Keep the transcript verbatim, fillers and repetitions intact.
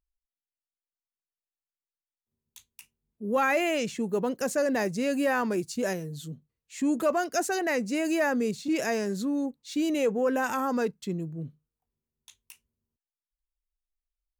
Waye shugaban ƙasar Najeriya mai ci a yanzu? Shugaban ƙasar Najeriya mai ci a yanzu shi ne Bola Ahmed Tinubu.